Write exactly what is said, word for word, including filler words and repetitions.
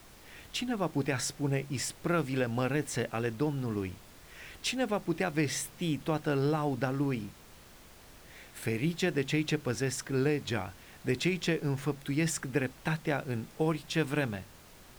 Cine va putea spune isprăvile mărețe ale Domnului? Cine va putea vesti toată lauda Lui? Ferice de cei ce păzesc legea, de cei ce înfăptuiesc dreptatea în orice vreme.